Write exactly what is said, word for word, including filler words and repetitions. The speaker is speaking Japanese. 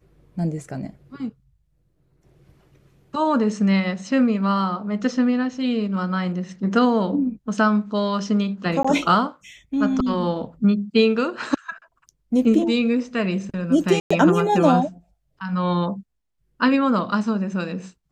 なんですかね。はい。そうですね。趣味は、めっちゃ趣味らしいのはないんですけど、うん。お散歩をしに行ったりかわいい。とか、あうん。と、ニッティングニッティング、ニッティングしたりするのニッティング、編最近ハマってます。み物。あの、編み物、あ、そうです、そうです。